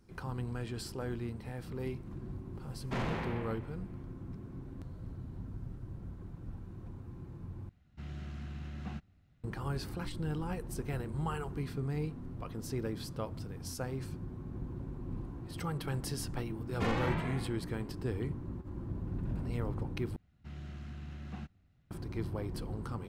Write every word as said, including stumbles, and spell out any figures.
Calming measure slowly and carefully. Passing the door open. And guys flashing their lights. Again, it might not be for me, but I can see they've stopped and it's safe. It's trying to anticipate what the other road user is going to do. And here I've got give, have to give way to oncoming.